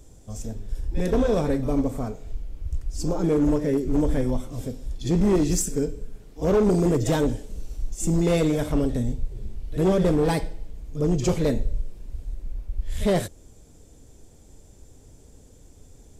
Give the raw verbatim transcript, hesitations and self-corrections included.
mais damay wax rek Bamba Fall su ma amee lu ma koy lu ma koy wax en fait je dirais juste que waroon na mën a jàng si maire yi nga xamante ni dañoo dem laaj ba ñu jox leen xeex